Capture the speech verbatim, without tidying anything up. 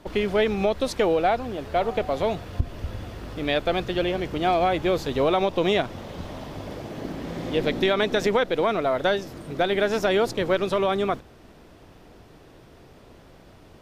Aquí fue motos que volaron y el carro que pasó. Inmediatamente yo le dije a mi cuñado, ay Dios, se llevó la moto mía. Y efectivamente así fue, pero bueno, la verdad es darle gracias a Dios que fueron solo daños materiales.